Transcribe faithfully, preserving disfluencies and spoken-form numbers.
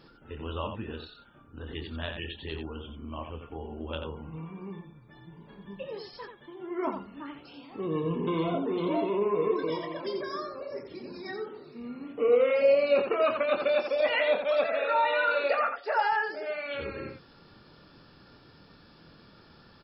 It was obvious that His Majesty was not at all well. Is something wrong, my dear? Send for the royal doctors! Toby,